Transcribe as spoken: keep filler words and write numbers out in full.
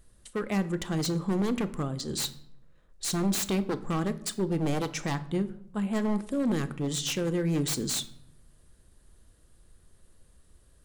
For advertising home enterprises, some staple products will be made attractive by having film actors show their uses.